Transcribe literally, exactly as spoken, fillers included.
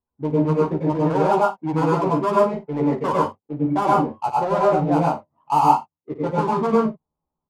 desde nuestra tecnología y de los motores en el sector. Invitamos a toda la comunidad a esta solución